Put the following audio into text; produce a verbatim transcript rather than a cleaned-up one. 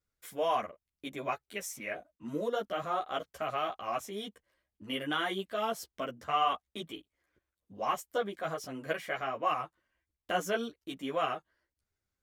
For इति वाक्यस्य मूलतः अर्थः आसीत् निर्णायिका स्पर्धा इति, वास्तविकः सङ्घर्षः वा टस्सल् इति वा।